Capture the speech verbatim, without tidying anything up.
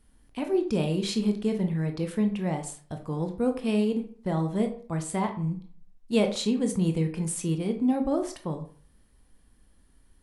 Every day she had given her a different dress of gold brocade, velvet, or satin, yet she was neither conceited nor boastful.